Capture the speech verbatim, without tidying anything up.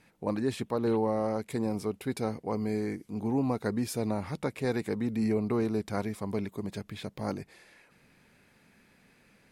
wanajeshi pale wa Kenyans on Twitter wamenguruma kabisa, na hata Kenya ikabidi iondoe ile taarifa ambayo ilikuwa imechapisha pale.